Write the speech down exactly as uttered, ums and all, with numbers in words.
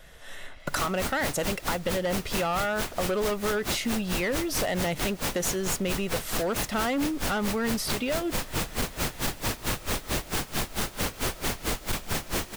a common occurrence. I think I've been at N P R a little over two years, and I think this is maybe the fourth time um, we're in studio.